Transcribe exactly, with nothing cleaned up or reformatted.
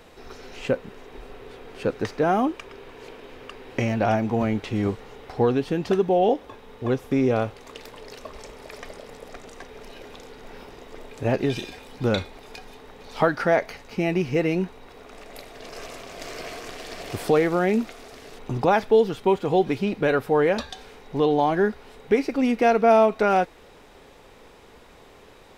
shut shut this down, and I'm going to pour this into the bowl with the uh, that is the hard crack candy hitting the flavoring. The glass bowls are supposed to hold the heat better for you, a little longer. Basically, you've got about uh,